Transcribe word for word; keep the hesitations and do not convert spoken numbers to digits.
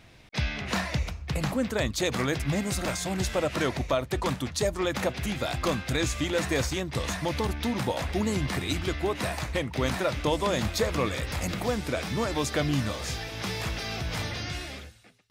Encuentra en Chevrolet menos razones para preocuparte con tu Chevrolet Captiva, con tres filas de asientos, motor turbo, una increíble cuota. Encuentra todo en Chevrolet. Encuentra nuevos caminos.